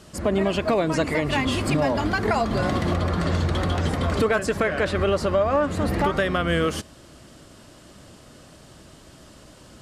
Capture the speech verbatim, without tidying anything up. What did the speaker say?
Pani może kołem zakręcić. zakręcić i no. Będą nagrody. Która cyferka się wylosowała? Szóstka? Tutaj mamy już